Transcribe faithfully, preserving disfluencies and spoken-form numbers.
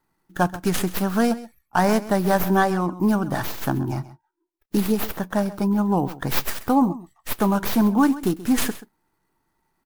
как пишете вы, а это, я знаю, не удастся мне. И есть какая-то неловкость в том, что Максим Горький пишет